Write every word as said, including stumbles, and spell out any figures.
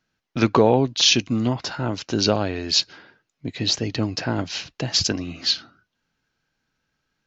The gods should not have desires, because they don't have destinies.